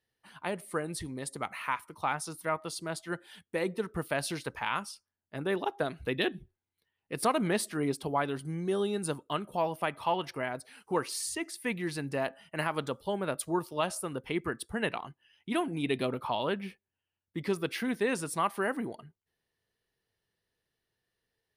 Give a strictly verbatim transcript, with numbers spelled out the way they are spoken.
I had friends who missed about half the classes throughout the semester, begged their professors to pass, and they let them. They did. It's not a mystery as to why there's millions of unqualified college grads who are six figures in debt and have a diploma that's worth less than the paper it's printed on. You don't need to go to college, because the truth is it's not for everyone.